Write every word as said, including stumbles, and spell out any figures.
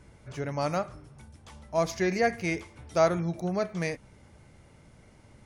जुर्माना। ऑस्ट्रेलिया के दारुल हुकूमत में